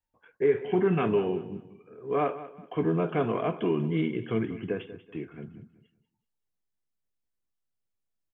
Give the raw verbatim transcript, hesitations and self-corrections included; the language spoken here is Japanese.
え、コロナのは、コロナ禍の後にそれ行き出したっていう感じ？